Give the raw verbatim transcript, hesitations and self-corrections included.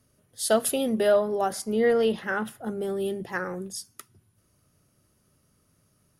Sophie and Bill lost nearly half a million pounds.